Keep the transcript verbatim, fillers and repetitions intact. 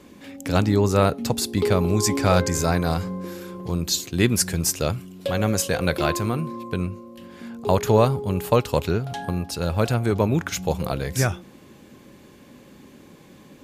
Grandioser Top-Speaker, Musiker, Designer und Lebenskünstler. Mein Name ist Leander Greitemann, ich bin Autor und Volltrottel und äh, heute haben wir über Mut gesprochen, Alex. Ja.